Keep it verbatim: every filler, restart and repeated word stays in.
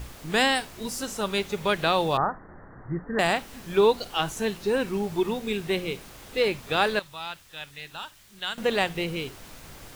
मैं उस समय च बड्डा होआ जिसलै लोग असल च रूबरू मिलदे हे ते गल्ल-बात करने दा नंद लैंदे हे।